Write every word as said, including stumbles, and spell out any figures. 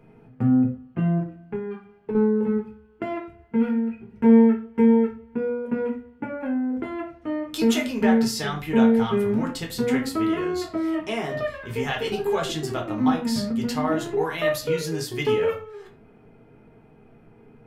Keep checking back to soundpew dot com for more tips and tricks videos. And if you have any questions about the mics, guitars, or amps used in this video,